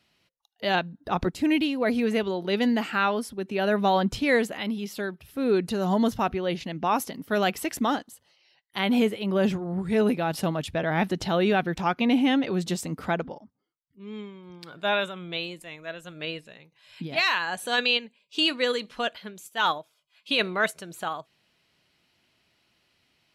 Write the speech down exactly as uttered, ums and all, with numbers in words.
uh, opportunity where he was able to live in the house with the other volunteers, and he served food to the homeless population in Boston for like six months. And his English really got so much better. I have to tell you, after talking to him, it was just incredible. Mm, that is amazing. That is amazing. Yeah. yeah. So, I mean, he really put himself, he immersed himself